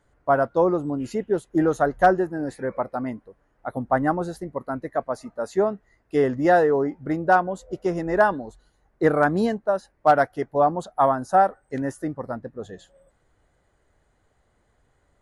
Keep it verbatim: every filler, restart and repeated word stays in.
para todos los municipios y los alcaldes de nuestro departamento. Acompañamos esta importante capacitación que el día de hoy brindamos y que generamos herramientas para que podamos avanzar en este importante proceso.